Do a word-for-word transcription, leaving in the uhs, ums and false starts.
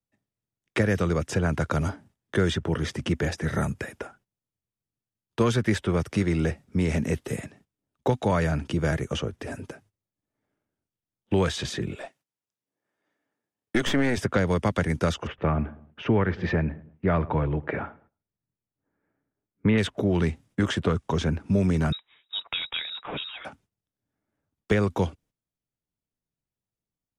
Kädet olivat selän takana, köysi puristi kipeästi ranteita. Toiset istuivat kiville miehen eteen. Koko ajan kivääri osoitti häntä. Lue se sille. Yksi miehistä kaivoi paperin taskustaan, suoristi sen ja alkoi lukea. Mies kuuli yksitoikkoisen muminan. Pelko